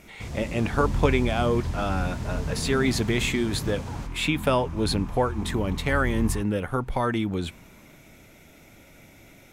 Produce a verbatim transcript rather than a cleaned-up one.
and, and her putting out uh, a, a series of issues that she felt was important to Ontarians and that her party was